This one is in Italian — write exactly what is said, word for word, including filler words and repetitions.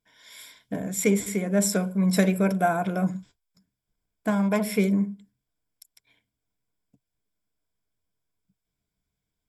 Eh, sì, sì, adesso comincio a ricordarlo. È un bel film.